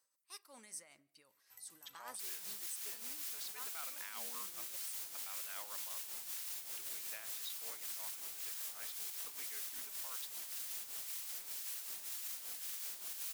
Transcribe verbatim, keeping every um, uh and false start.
Ecco un esempio, sulla base di un esperimento. So I spend about an hour, about an hour a month doing that, just going and talking to the different high schools, but we go through the parks.